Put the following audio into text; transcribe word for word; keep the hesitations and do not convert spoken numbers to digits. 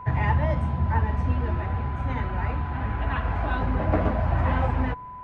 Abbott on a team of, I think, ten, right? About twelve.